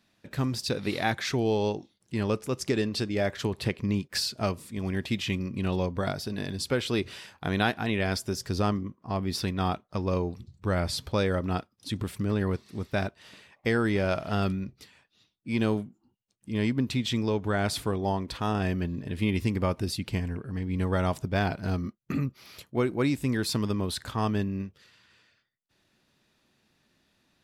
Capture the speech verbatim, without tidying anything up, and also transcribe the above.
it comes to the actual, you know, let's let's get into the actual techniques of, you know, when you're teaching, you know, low brass, and, and especially, I mean, I, I need to ask this because I'm obviously not a low brass player. I'm not super familiar with with that area. Um, you know, you know, you've been teaching low brass for a long time, and, and if you need to think about this, you can, or, or maybe you know right off the bat. Um, what what do you think are some of the most common